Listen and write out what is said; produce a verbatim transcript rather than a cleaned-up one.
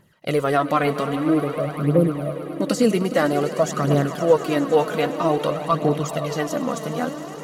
eli vajaan parin tonnin muiden käyttäminen, mutta silti mitään ei ole koskaan jäänyt ruokien, vuokrien, auton, vakuutusten ja sen semmoisten jälkeen.